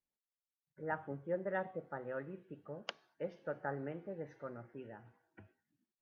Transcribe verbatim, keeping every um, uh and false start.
La función del arte paleolítico es totalmente desconocida.